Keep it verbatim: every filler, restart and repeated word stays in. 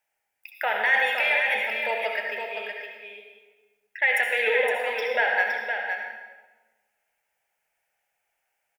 ก่อนหน้านี้ก็ยังเห็นทำตัวปกติดีใครจะไปรู้หรอกว่าคิดแบบนั้นคิดแบบนั้น